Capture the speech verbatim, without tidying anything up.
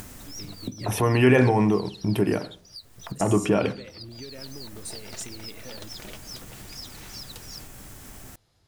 de- degli Ma siamo i migliori al altri. mondo, in teoria, a Sì, doppiare. beh, migliore al mondo se, se, eh,